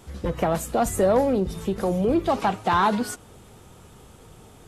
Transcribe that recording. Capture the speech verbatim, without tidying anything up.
naquela situação em que ficam muito apartados.